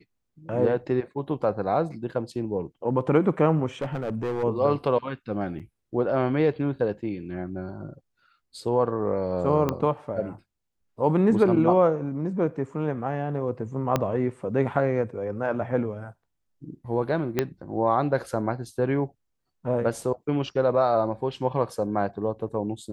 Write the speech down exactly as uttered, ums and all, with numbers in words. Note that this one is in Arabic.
اللي هي ايوه. التليفوتو بتاعت العزل دي خمسين برضه. وبطاريته كام والشاحن قد ايه واط ده؟ والالترا وايد تمانية، والاماميه اتنين وتلاتين يعني. صور صور آه، تحفه يعني. جامده. هو بالنسبه اللي وسمع. هو بالنسبه للتليفون اللي معايا يعني، هو التليفون معاه ضعيف، فدي حاجه تبقى نقله حلوه يعني. هو جامد جدا، وعندك سماعات ستيريو. ايوه. بس هو في مشكله بقى، ما فيهوش مخرج سماعات اللي هو تلاتة ونص